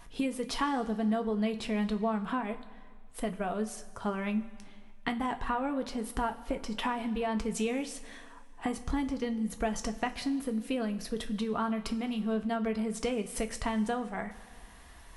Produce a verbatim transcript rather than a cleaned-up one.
"He is a child of a noble nature and a warm heart," said Rose, colouring, "and that power which has thought fit to try him beyond his years has planted in his breast affections and feelings which would do honour to many who have numbered his days six times over."